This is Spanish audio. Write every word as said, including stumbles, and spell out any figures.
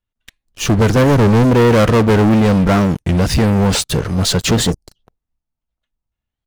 Su verdadero nombre era Robert William Brown y nació en Worcester, Massachusetts.